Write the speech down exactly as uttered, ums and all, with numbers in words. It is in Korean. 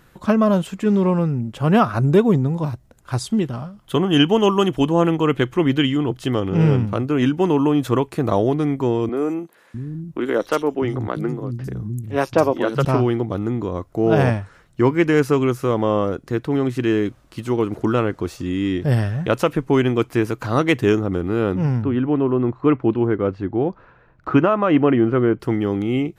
할 만한 수준으로는 전혀 안 되고 있는 것 같, 같습니다. 저는 일본 언론이 보도하는 거를 백 퍼센트 믿을 이유는 없지만은 음. 반대로 일본 언론이 저렇게 나오는 거는 우리가 얕잡아 보인 건 맞는 것 같아요. 얕잡아 얕잡아 보인 건 맞는 것 같고 네. 여기에 대해서 그래서 아마 대통령실의 기조가 좀 곤란할 것이 네. 얕잡혀 보이는 것에 대해서 강하게 대응하면은 음. 또 일본 언론은 그걸 보도해가지고 그나마 이번에 윤석열 대통령이